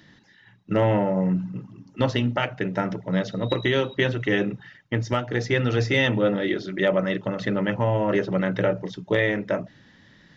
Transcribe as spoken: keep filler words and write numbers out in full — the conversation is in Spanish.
no, no se impacten tanto con eso, ¿no? Porque yo pienso que mientras van creciendo recién, bueno, ellos ya van a ir conociendo mejor, ya se van a enterar por su cuenta.